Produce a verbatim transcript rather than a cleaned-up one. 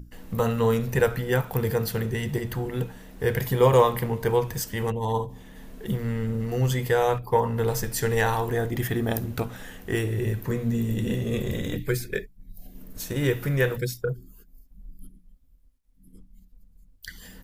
vanno in terapia con le canzoni dei, dei Tool, eh, perché loro anche molte volte scrivono in musica con la sezione aurea di riferimento e quindi, poi- eh, sì, e quindi hanno questa...